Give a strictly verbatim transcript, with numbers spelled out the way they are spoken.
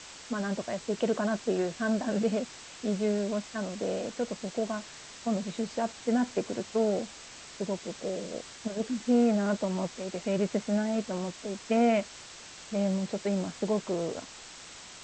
まあ、なんとかやっていけるかなっていう算段で移住をしたので、ちょっとそこが今度出社ってなってくるとすごくこう難しいなと思っていて、成立しないと思っていて、でもうちょっと今すごく